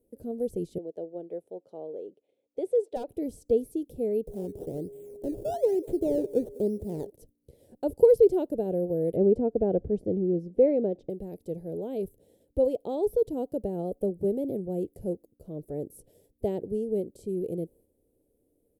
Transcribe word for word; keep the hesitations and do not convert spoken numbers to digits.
a conversation with a wonderful colleague. This is Doctor Stacy Carey Thompson, and her word today is impact. Of course, we talk about her word, and we talk about a person who has very much impacted her life, but we also talk about the Women in White Coke Conference that we went to in a